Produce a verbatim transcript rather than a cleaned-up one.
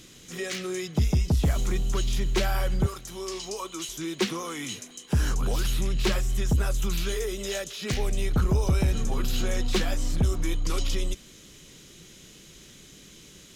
Ну иди, я предпочитаю мертвую воду святой. Большую часть из нас уже ни от чего не кроет. Большая часть любит ночи не